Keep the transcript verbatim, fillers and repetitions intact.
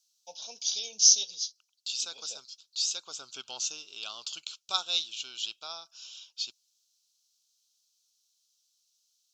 en train de créer une série. Tu sais à quoi ça me, tu sais à quoi ça me fait penser, et à un truc pareil. Je j'ai pas j'ai